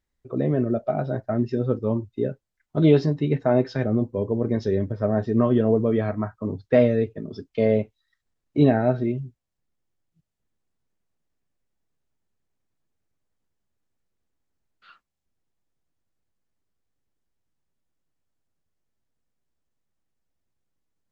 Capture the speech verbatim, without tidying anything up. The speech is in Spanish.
alcoholemia, no la pasan, estaban diciendo sobre todo mis tías. Aunque yo sentí que estaban exagerando un poco porque enseguida empezaron a decir, no, yo no vuelvo a viajar más con ustedes, que no sé qué, y nada así.